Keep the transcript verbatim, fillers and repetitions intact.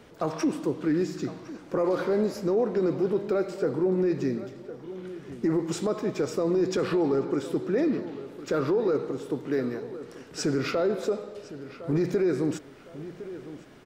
А в чувство привести. Правоохранительные органы будут тратить огромные деньги. И вы посмотрите, основные тяжелые преступления, тяжелые преступления совершаются в нетрезвом состоянии.